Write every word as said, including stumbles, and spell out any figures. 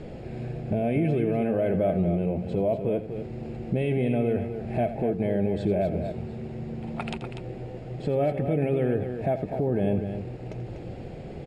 Uh, I usually run it right about in the middle, so I'll put maybe another half quart in there and we'll see what happens. So after putting another half a quart in,